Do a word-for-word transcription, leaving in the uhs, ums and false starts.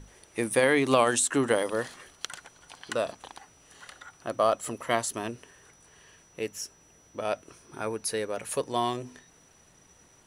a very large screwdriver that I bought from Craftsman. It's about, I would say, about a foot long